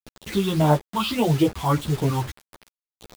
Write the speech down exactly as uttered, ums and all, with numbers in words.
که یه مرد ماشین اونجا پارک میکنه.